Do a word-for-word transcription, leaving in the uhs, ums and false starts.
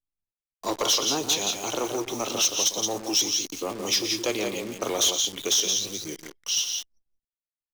El personatge ha rebut una resposta molt positiva, majoritàriament per les publicacions de videojocs.